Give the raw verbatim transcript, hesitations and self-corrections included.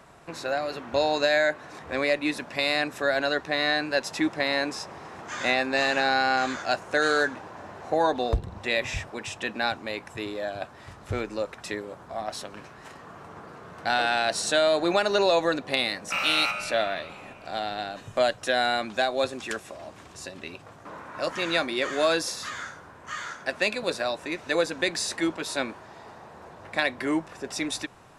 So that was a bowl there, and then we had to use a pan for another pan. That's two pans, and then um, a third horrible dish, which did not make the uh, food look too awesome. Uh, so we went a little over in the pans. Eh, sorry, uh, but um, that wasn't your fault, Cindy. Healthy and yummy. It was. I think it was healthy. There was a big scoop of some kind of goop that seems to